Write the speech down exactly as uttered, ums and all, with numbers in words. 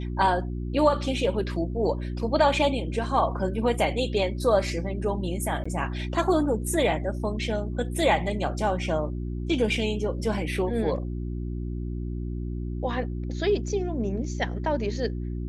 呃，因为我平时也会徒步，徒步到山顶之后，可能就会在那边坐十分钟冥想一下，它会有那种自然的风声和自然的鸟叫声，这种声音就就很舒服。嗯、哇，所以进入冥想到底是